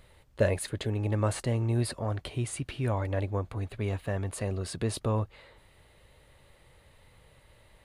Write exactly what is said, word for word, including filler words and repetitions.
Thanks for tuning in to Mustang News on K C P R ninety-one point three F M in San Luis Obispo.